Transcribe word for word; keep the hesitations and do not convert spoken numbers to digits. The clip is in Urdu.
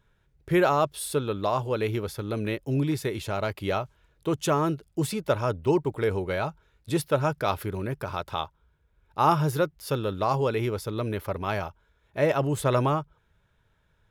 پھر آپ صلی اللہ علیہ وسلم نے انگلی سے اشارہ کیا تو چاند اسی طرح دو ٹکڑے ہو گیا جس طرح کافروں نے کہا تھا۔ آنحضرت صلی اللہ علیہ وسلم نے فرمایا، اے ابو سلمہ!